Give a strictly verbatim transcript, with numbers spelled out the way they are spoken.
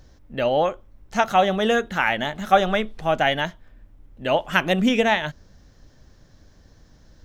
เดี๋ยวถ้าเขายังไม่เลิกถ่ายนะถ้าเขายังไม่พอใจนะเดี๋ยวหักเงินพี่ก็ได้อะ